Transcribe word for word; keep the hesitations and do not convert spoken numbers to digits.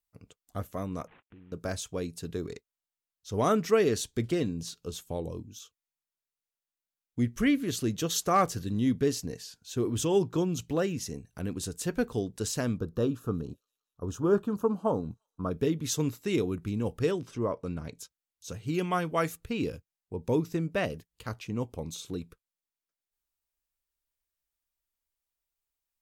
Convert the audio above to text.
I found that the best way to do it. So Andreas begins as follows. We'd previously just started a new business, so it was all guns blazing, and it was a typical December day for me. I was working from home, and my baby son Theo had been up ill throughout the night, so he and my wife Pia were both in bed catching up on sleep.